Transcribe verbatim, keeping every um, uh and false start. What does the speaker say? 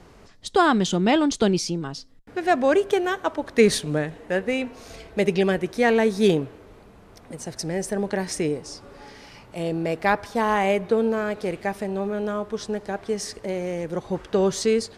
στο άμεσο μέλλον στο νησί μας. Βέβαια μπορεί και να αποκτήσουμε, δηλαδή με την κλιματική αλλαγή, με τις αυξημένες θερμοκρασίες, ε, με κάποια έντονα καιρικά φαινόμενα όπως είναι κάποιες ε, βροχοπτώσεις,